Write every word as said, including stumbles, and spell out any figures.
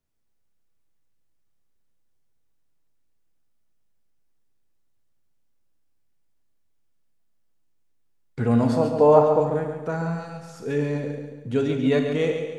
Pero no son todas correctas. Eh, yo diría que